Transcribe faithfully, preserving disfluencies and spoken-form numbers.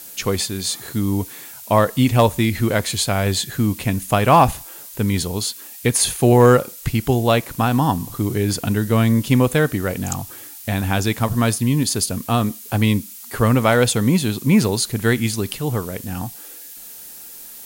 choices who are eat healthy, who exercise, who can fight off the measles. It's for people like my mom, who is undergoing chemotherapy right now and has a compromised immune system. Um, I mean, coronavirus or measles, measles could very easily kill her right now.